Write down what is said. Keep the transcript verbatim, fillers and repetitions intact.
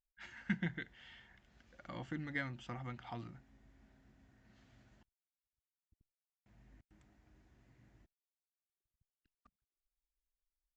هو فيلم جامد بصراحة بنك الحظ ده.